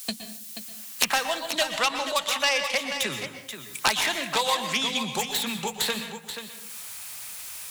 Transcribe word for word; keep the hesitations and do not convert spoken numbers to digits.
If I want to know Brahman, what should I attend to? I shouldn't go on reading books and books and books and...